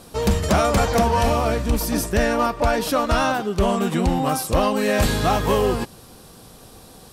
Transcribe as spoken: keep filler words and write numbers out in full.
Cada cowboy de um sistema apaixonado, dono de uma só mulher, lavou